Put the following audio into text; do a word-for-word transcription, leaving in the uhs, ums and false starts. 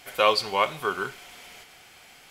one thousand watt inverter.